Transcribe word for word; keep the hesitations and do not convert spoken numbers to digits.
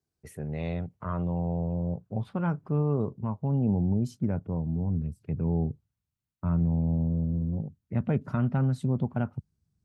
ですね。あの、おそらく、まあ、本人も無意識だとは思うんですけど、あの、やっぱり簡単な仕事から